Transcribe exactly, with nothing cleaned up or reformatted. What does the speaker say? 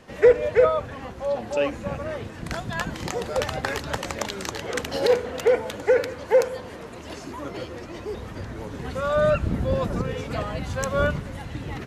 Third, four, three, nine, seven.